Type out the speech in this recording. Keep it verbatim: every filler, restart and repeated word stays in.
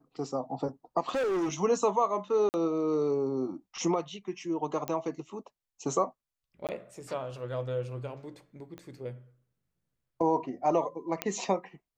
C'est ça, en fait. Après, euh, je voulais savoir un peu. euh, Tu m'as dit que tu regardais en fait le foot, c'est ça? Ouais, c'est ça, je regarde, je regarde beaucoup, beaucoup de foot, ouais. Ok. Alors, la question